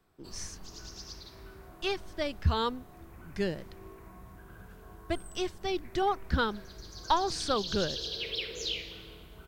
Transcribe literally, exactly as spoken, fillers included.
If they come, good. But if they don't come, also good.